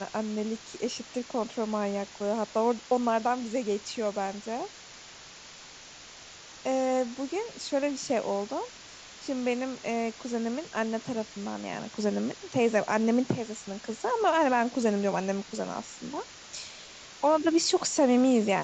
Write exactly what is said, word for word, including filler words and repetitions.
Annelik eşittir kontrol manyaklığı. Hatta or- onlardan bize geçiyor bence. Ee, bugün şöyle bir şey oldu. Şimdi benim e, kuzenimin anne tarafından yani kuzenimin teyze, annemin teyzesinin kızı ama hani ben kuzenim diyorum annemin kuzeni aslında. Ona da biz çok samimiyiz yani.